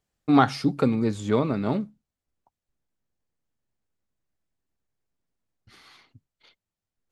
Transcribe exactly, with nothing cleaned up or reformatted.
Não machuca, não lesiona, não?